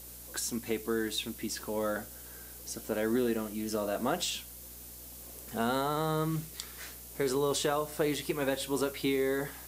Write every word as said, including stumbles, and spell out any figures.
some papers from Peace Corps, stuff that I really don't use all that much. Um, here's a little shelf. I usually keep my vegetables up here.